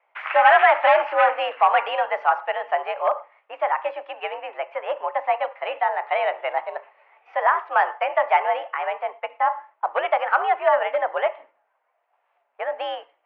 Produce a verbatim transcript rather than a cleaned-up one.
So one of my friends who was the former dean of this hospital, Sanjay O, he said, Rakesh, you keep giving these lectures, ek motorcycle kharid dalna khade rakh dena hai na. So last month, tenth of January, I went and picked up a bullet again. How many of you have ridden a bullet? You know, the